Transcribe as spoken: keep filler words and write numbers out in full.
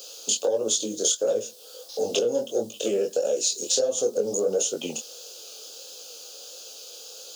spaarbestuurder skryf om dringend optrede te eis. Ek self wat inwoners verdien.